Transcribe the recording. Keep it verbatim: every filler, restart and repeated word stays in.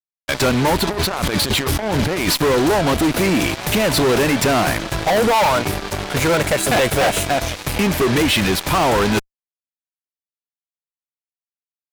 On multiple topics at your own pace for a low monthly fee. Cancel at any time. Hold on, because you're going to catch the big fish. Information is power in the